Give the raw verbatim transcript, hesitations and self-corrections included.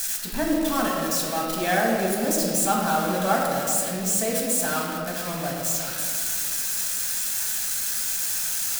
Depend upon it, Mister Montpierre, you have missed him somehow in the darkness, and he's safe and sound at home by this time.